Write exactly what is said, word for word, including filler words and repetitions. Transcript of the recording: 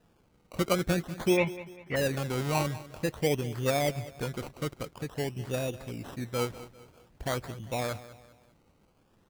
Click on the pencil tool, right at number one, click, hold, and drag. Don't just click, but click, hold, and drag until you see both parts of the bar.